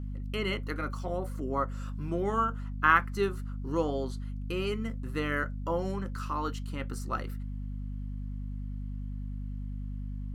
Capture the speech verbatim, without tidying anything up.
In it, they're going to call for more active roles in their own college campus life.